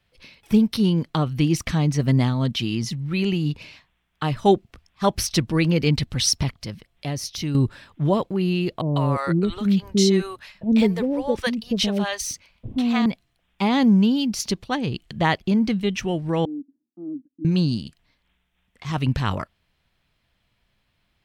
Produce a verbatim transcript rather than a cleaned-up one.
thinking of these kinds of analogies really, I hope, helps to bring it into perspective as to what we are looking to and the role that each of us can and needs to play, that individual role of me having power.